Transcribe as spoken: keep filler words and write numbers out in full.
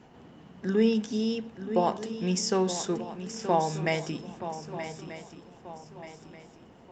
Luigi bought miso soup for Madie.